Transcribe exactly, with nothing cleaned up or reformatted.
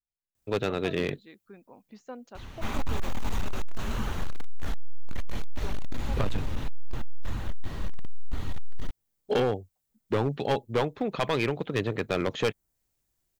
거잖아, 그지? 그지. 그니까 비싼 차 슈퍼카도 맞아. 어, 명품, 어, 명품 가방 이런 것도 괜찮겠다. 럭셔리.